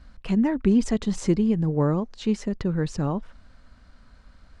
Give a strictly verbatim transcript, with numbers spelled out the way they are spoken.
"Can there be such a city in the world?" she said to herself.